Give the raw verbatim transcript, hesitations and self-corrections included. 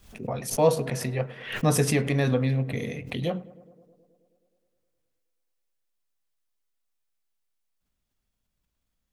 o al esposo, qué sé yo. No sé si opinas lo mismo que, que yo.